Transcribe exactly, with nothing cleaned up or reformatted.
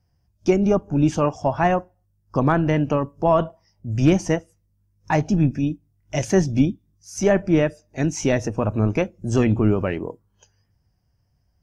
কেন্দ্ৰীয় পুলিচৰ সহায়ক কমান্ডেন্টৰ পদ B S F I T B P S S B C R P F and C I S এফত আপোনালোকে join কৰিব পাৰিব